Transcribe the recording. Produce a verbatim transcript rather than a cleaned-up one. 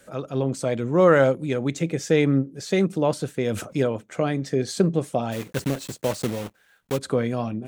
alongside Aurora, you know, we take a same the same philosophy of, you know, trying to simplify as much as possible what's going on.